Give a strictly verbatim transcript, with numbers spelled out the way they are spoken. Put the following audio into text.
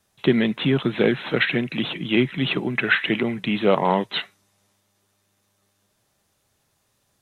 Ich dementiere selbstverständlich jegliche Unterstellung dieser Art.